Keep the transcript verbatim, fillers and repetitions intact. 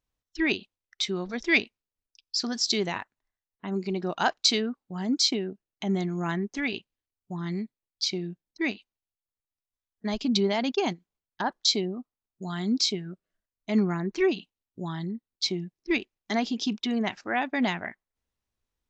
three. two over three. So let's do that. I'm going to go up two, one, two, and then run three. one, two, three. And I can do that again. Up two, one, two, and run three. one, two, three. And I can keep doing that forever and ever.